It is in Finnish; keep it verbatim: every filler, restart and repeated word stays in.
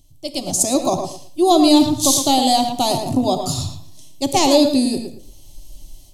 tekemässä joko juomia, koktaileja tai ruokaa. Ja tää löytyy